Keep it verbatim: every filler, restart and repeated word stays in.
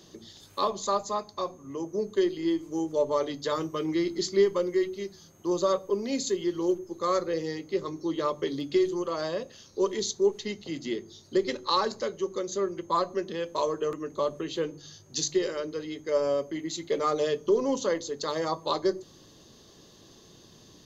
अब साथ साथ अब लोगों के लिए वो वबाली जान बन गई, इसलिए बन गई कि दो हज़ार उन्नीस से ये लोग पुकार रहे हैं कि हमको यहाँ पे लीकेज हो रहा है और इसको ठीक कीजिए। लेकिन आज तक जो कंसर्न डिपार्टमेंट है, पावर डेवलपमेंट कॉर्पोरेशन, जिसके अंदर ये पीडीसी कैनाल है, दोनों साइड से, चाहे आप पागत